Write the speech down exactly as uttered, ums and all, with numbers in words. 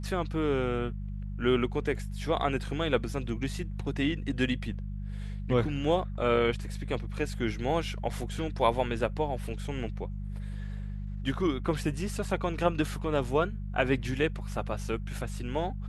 te fait un peu euh, le, le contexte. Tu vois, un être humain, il a besoin de glucides, protéines et de lipides. Du Ouais. coup, moi, euh, je t'explique à peu près ce que je mange en fonction, pour avoir mes apports en fonction de mon poids. Du coup, comme je t'ai dit, cent cinquante grammes de flocons d'avoine avec du lait pour que ça passe euh, plus facilement.